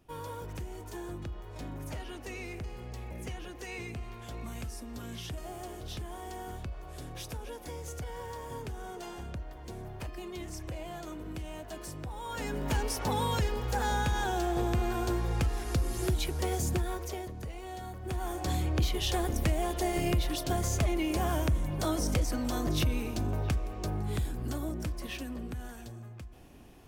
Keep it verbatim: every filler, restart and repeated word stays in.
Ищешь ответа, ищешь спасения, но здесь он молчит.